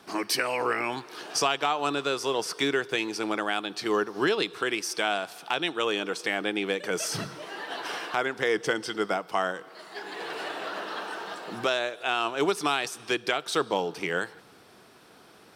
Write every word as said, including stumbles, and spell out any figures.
hotel room. So I got one of those little scooter things and went around and toured. Really pretty stuff. I didn't really understand any of it because I didn't pay attention to that part. But um, it was nice. The ducks are bold here.